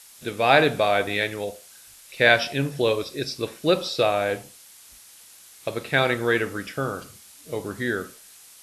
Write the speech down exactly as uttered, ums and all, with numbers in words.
divided by the annual cash inflows. It's the flip side of accounting rate of return over here.